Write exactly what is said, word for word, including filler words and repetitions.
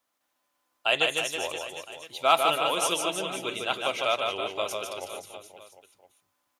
Ein letztes Wort. Ich war von den Äußerungen über die Nachbarstaaten Europas betroffen.